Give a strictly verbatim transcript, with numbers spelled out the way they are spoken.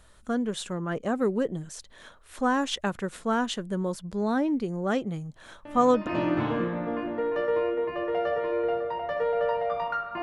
thunderstorm I ever witnessed. Flash after flash of the most blinding lightning, followed by